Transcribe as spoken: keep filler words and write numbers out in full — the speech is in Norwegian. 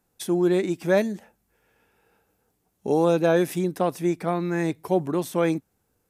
ordet i kveld. Og det er jo fint at vi kan koble oss så enkelt